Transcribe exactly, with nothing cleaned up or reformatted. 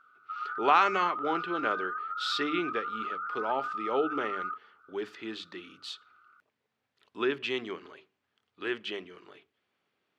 Lie not one to another, seeing that ye have put off the old man with his deeds. Live genuinely. Live genuinely.